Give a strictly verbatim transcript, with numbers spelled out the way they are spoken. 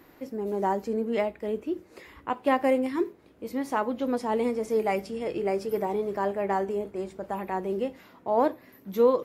इसमें हमने दालचीनी भी ऐड करी थी। अब क्या करेंगे हम इसमें साबुत जो मसाले हैं जैसे इलायची है, इलायची के दाने निकाल कर डाल दिए हैं, तेज पत्ता हटा देंगे और जो